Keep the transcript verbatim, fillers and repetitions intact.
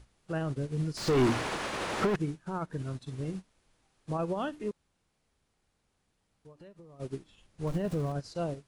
flounder in the sea. Prithee, hearken unto me. My wife is whatever I wish, whatever I say.